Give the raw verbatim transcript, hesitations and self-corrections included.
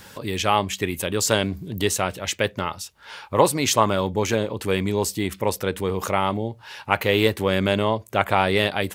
Je Žálm štyridsaťosem, desať až pätnásť. Rozmýšľame o Bože, o Tvojej milosti v prostred Tvojho chrámu. Aké je Tvoje meno, taká je aj